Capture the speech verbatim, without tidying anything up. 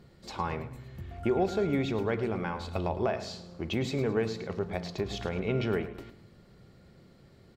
Time. You also use your regular mouse a lot less, reducing the risk of repetitive strain injury.